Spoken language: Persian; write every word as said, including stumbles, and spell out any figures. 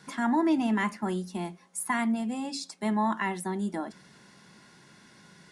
تمام نعمت‌هایی که سرنوشت به ما ارزانی داشت.